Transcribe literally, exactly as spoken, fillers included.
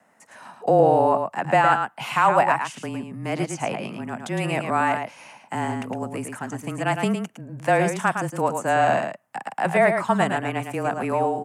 or about how we're actually meditating, we're not doing it right, and all of these kinds of things. And I think those types of thoughts are, are very common. I mean, I feel like we all